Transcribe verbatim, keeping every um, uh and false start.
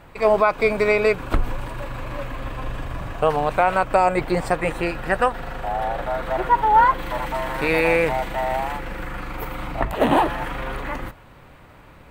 Kamu baking dililid. So, mga tanah ta ni kinsa ni si kinsa to? Kinsa to? Si